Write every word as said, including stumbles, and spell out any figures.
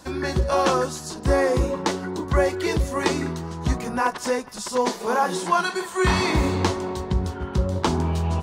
Us today, we're breaking free. You cannot take the soul, but I just wanna be free.